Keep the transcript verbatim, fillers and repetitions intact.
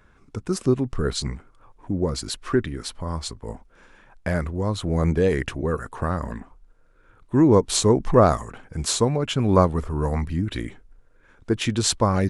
But this little person, who was as pretty as possible, and was one day to wear a crown, grew up so proud and so much in love with her own beauty that she despised